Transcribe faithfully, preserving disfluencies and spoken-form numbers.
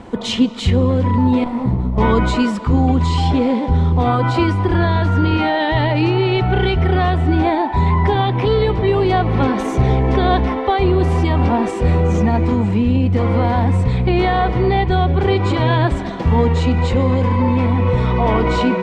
Очі чорні, очі жгучие, очи страстные и прекрасные. Как люблю я вас, как боюсь я вас, знать увидел вас я в недобрый час. Очи черные, очи